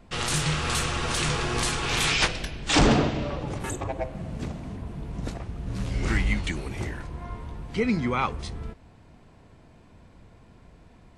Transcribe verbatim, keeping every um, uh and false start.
What are you doing here? Getting you out.